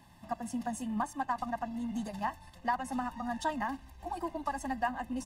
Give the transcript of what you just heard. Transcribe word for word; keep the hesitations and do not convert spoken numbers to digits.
Kapansin-pansing mas matapang na panindigan niya laban sa mga hakbangan China kung ikukumpara sa nagdaang administrasyon.